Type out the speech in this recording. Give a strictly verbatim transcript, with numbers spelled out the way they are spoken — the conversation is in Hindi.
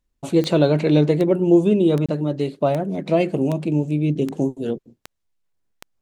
काफी अच्छा लगा ट्रेलर देखे, बट मूवी नहीं अभी तक मैं देख पाया। मैं ट्राई करूंगा कि मूवी भी देखूं फिर।